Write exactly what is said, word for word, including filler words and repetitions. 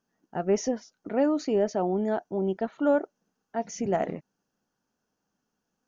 a veces reducidas a una única flor, axilares.